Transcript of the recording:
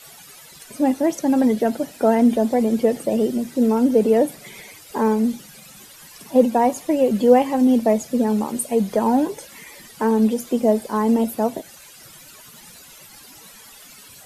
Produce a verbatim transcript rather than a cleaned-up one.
So my first one, I'm going to jump go ahead and jump right into it because I hate making long videos. Um, advice for you. Do I have any advice for young moms? I don't, um, just because I myself